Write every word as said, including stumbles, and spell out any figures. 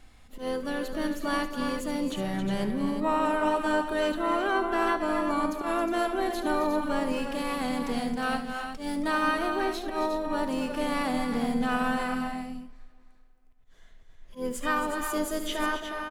Fiddlers, pimps, lackeys, and chairmen, who are all the great whore of Babylon's vermin, which nobody can deny, deny, which nobody can deny. His house is a trap.